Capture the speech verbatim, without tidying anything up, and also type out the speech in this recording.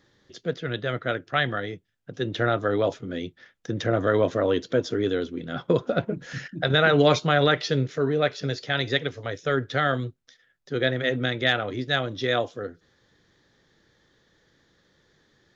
Spitzer in a Democratic primary. That didn't turn out very well for me. Didn't turn out very well for Eliot Spitzer either, as we know. And then I lost my election for re-election as county executive for my third term to a guy named Ed Mangano. He's now in jail for